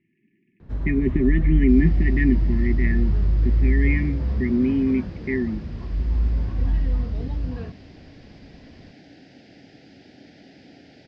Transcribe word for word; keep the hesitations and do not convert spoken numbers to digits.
It was originally misidentified as Fusarium graminearum.